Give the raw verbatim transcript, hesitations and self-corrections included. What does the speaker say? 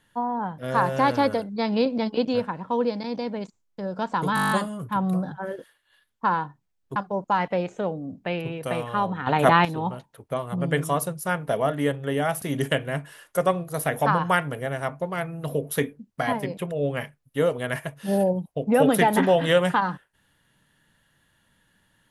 อ่าเอค่ะใช่ใช่จะออย่างนี้อย่างนี้ดีค่ะถ้าเขาเรียนได้ได้ใบเซอร์ก็สาถูกต้องารถทถูกต้องำเอ่อค่ะทำโปรไฟล์ไปส่งไปถูกต้อไปเข้างมหาลัครับส่วนยได้เนาะมากถูกต้องครับอืมมันเป็นคอร์สสั้นๆแต่ว่าเรียนระยะสี่เดือนนะก็ต้องอาศัยความค่ะมุ่งมั่นเหมือนกันนะครับประมาณหกสิบแปใช่ดสิบชั่วโมงอ่ะเยอะเหมือนกันนะ โอ้ หกเยอะหกสิบเหมือนกันนะชั่วโมงเยอะไหม ค่ะ